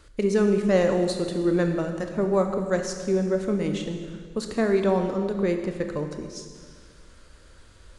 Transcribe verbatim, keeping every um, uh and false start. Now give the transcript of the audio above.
It is only fair also to remember that her work of rescue and reformation was carried on under great difficulties.